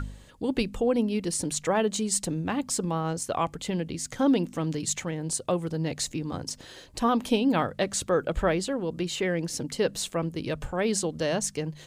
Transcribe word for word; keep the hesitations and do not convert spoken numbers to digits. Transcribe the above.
We'll be pointing you to some strategies to maximize the opportunities coming from these trends over the next few months. Tom King, our expert appraiser, will be sharing some tips from the appraisal desk, and